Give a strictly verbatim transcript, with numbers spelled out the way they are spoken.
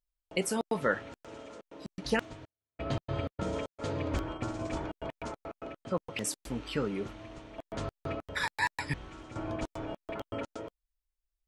It's over. He can't. Focus won't kill you.